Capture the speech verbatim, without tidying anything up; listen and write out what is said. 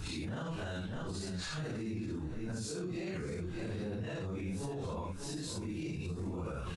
She now planned was entirely new and so daring that it had never been thought of since the beginning of the world.